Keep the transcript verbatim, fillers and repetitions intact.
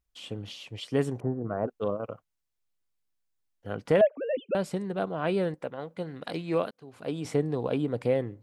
مش مش مش لازم تنزل مع عيال صغيرة. انا قلت لك بلاش بقى سن بقى معين، انت ممكن اي وقت وفي اي سن واي مكان.